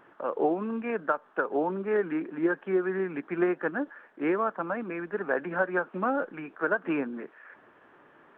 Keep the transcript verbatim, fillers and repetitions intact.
ඔවුන්ගේ දත්ත ඔවුන්ගේ ලියකියවිලි ලිපි ලේඛන ඒවා තමයි මේ විදිහට වැඩි හරියක්ම ලීක් වෙලා තියෙන්නේ.